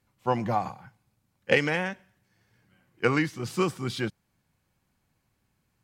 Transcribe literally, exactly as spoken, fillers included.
from God. Amen? At least the sisters should.